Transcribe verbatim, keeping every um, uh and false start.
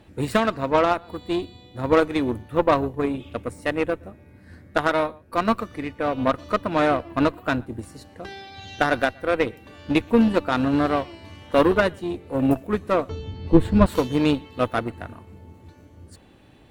ଭୀଷଣ ଧବଳାକୃତି ଧବଳଗିରି ଊର୍ଦ୍ଧ୍ୱବାହୁ ହୋଇ ତପସ୍ୟା ନିରତ। ତାହାର କନକ କିରୀଟ ମର୍କତମୟ କନକ କାନ୍ତି ବିଶିଷ୍ଟ। ତାହାର ଗାତ୍ରରେ ନିକୁଞ୍ଜ କାନନର ତରୁରାଜି ଓ ମୁକୁଳିତ କୁସୁମ ଶୋଭିନୀ ଲତା ବିତାନ।